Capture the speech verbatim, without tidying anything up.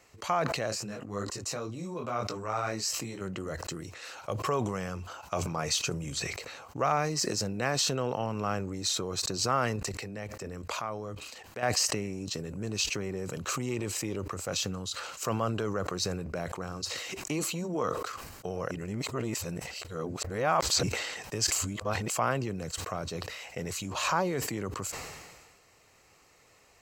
podcast network to tell you about the Rise Theater Directory, a program of Maestra Music. Rise is a national online resource designed to connect and empower backstage and administrative and creative theater professionals from underrepresented backgrounds. If you work or this free find your next project, and if you hire theater professionals